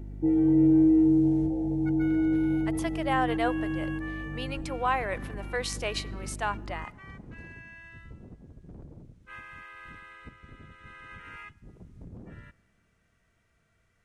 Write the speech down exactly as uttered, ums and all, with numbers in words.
I took it out and opened it, meaning to wire it from the first station we stopped at.